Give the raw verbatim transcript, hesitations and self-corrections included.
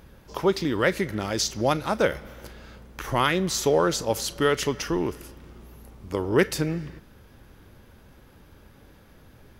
quickly recognized one other prime source of spiritual truth, the written